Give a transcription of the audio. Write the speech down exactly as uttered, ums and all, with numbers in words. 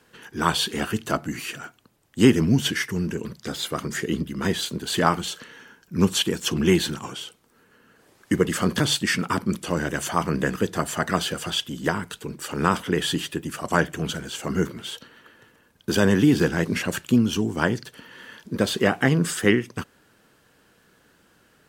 las er Ritterbücher. Jede Mußestunde, und das waren für ihn die meisten des Jahres, nutzte er zum Lesen aus. Über die fantastischen Abenteuer der fahrenden Ritter vergaß er fast die Jagd und vernachlässigte die Verwaltung seines Vermögens. Seine Leseleidenschaft ging so weit, dass er ein Feld nach